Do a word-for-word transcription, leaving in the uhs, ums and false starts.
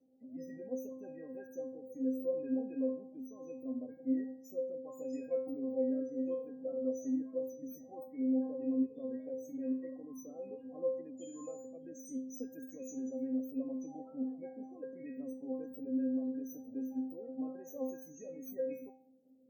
Visiblement, certains avions restent encore sur le sol le long de la route sans être embarqués. Certains passagers ratent leur voyage et d'autres tardent à sévir parce qu'ils supposent que le montant demandé par les taximens est colossal, alors que le taux de roulage a baissé. Cette situation les amène à se lamenter beaucoup. Mais pourquoi le prix des transports reste le même malgré cette baisse du taux? M'adressant à ce sujet à M. Aristote.